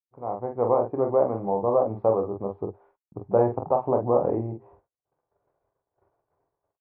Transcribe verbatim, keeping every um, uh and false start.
ممكن على فكرة بقى سيبك بقى من الموضوع بقى المسابقة ذات نفسه، بس ده يفتح لك بقى ايه